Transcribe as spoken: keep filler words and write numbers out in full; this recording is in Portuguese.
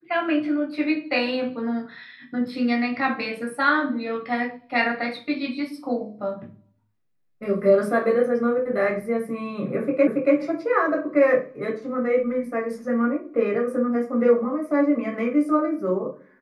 Realmente não tive tempo, não, não tinha nem cabeça, sabe? Eu quero, quero até te pedir desculpa. Eu quero saber dessas novidades e assim, eu fiquei, fiquei chateada porque eu te mandei mensagem essa semana inteira, você não respondeu uma mensagem minha, nem visualizou.